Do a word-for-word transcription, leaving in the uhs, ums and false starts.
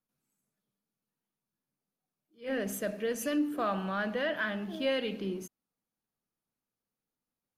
Yes, a present for mother, and here it is.